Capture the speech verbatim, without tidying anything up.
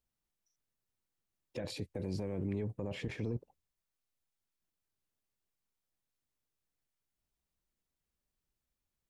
Gerçekten izlemedim. Niye bu kadar şaşırdın?